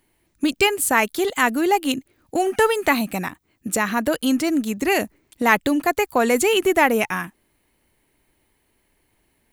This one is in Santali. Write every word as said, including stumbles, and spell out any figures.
ᱢᱤᱫᱴᱟᱝ ᱥᱟᱭᱠᱮᱞ ᱟᱹᱜᱩᱭ ᱞᱟᱹᱜᱤᱫ ᱩᱢᱴᱟᱹᱣᱤᱧ ᱛᱟᱦᱮᱸ ᱠᱟᱱᱟ ᱡᱟᱦᱟᱸ ᱫᱚ ᱤᱧᱨᱮᱱ ᱜᱤᱫᱽᱨᱟᱹ ᱞᱟᱹᱴᱩᱢ ᱠᱟᱛᱮ ᱠᱚᱞᱮᱡᱽᱼᱮ ᱤᱫᱤ ᱫᱟᱲᱮᱭᱟᱜᱼᱟ ᱾